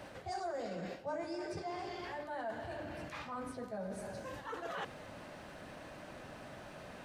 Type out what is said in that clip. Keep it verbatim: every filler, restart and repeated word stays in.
Hillary, what are you today? I'm a pink monster ghost.